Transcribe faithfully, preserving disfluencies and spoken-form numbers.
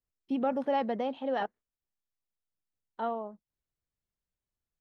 في برضه طلع بدائل حلوه قوي. اه.